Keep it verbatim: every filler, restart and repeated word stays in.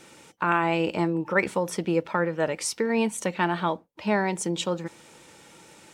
I am grateful to be a part of that experience to kind of help parents and children